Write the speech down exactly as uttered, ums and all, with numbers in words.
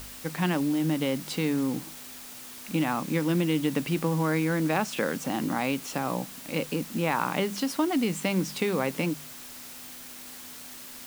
you're kind of limited to, you know, you're limited to the people who are your investors in, right? So, it, it yeah, it's just one of these things, too. I think